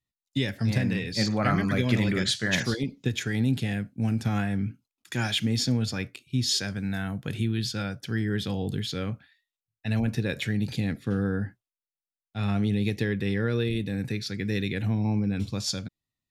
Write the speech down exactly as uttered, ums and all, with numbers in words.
Yeah, from in, ten days. And what I I'm like getting to, like to experience. Tra- the training camp one time, gosh, Mason was like, he's seven now, but he was uh, three years old or so. And I went to that training camp for, um, you know, you get there a day early, then it takes like a day to get home, and then plus seven